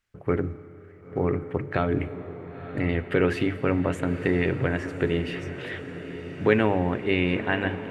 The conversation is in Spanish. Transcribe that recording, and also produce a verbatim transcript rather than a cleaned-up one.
acuerdo, por, por cable. Eh, pero sí, fueron bastante buenas experiencias. Bueno, eh, Ana,